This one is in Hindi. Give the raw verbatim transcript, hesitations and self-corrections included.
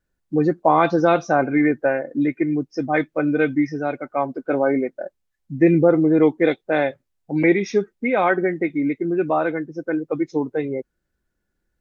मुझे पांच हजार सैलरी देता है, लेकिन मुझसे भाई पंद्रह बीस हजार का काम तो करवा ही लेता है। दिन भर मुझे रोक के रखता है। और मेरी शिफ्ट थी आठ घंटे की, लेकिन मुझे बारह घंटे से पहले कभी छोड़ता ही है।